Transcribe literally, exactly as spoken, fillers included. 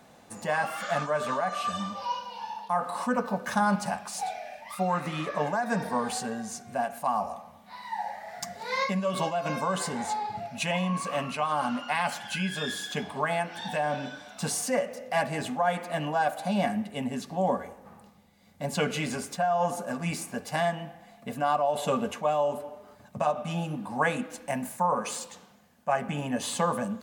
death and resurrection are critical context for the eleven verses that follow. In those eleven verses, James and John ask Jesus to grant them to sit at his right and left hand in his glory. And so Jesus tells at least the ten, if not also the twelve, about being great and first by being a servant